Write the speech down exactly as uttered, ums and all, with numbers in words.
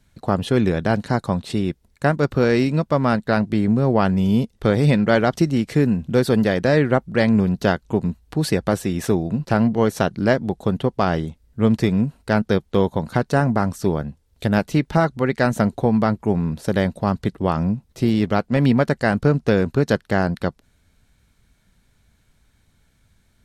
ความช่วยเหลือด้านค่าครองชีพการเปิดเผยงบประมาณกลางปีเมื่อวานนี้เผยให้เห็นรายรับที่ดีขึ้นโดยส่วนใหญ่ได้รับแรงหนุนจากกลุ่มผู้เสียภาษีสูงทั้งบริษัทและบุคคลทั่วไปรวมถึงการเติบโตของค่าจ้างบางส่วนขณะที่ภาคบริการสังคมบางกลุ่มแสดงความผิดหวังที่รัฐไม่มีมาตรการเพิ่มเติมเพื่อจัดการกับ